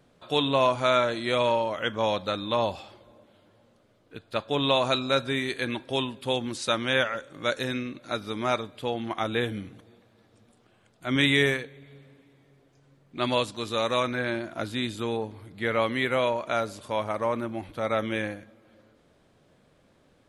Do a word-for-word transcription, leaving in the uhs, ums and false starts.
اتقوا الله يا عباد الله، اتقوا الله الذي إن قلتم سمع وإن أذمرتم علم. همه نمازگزاران عزیز و گرامی را از خواهران محترم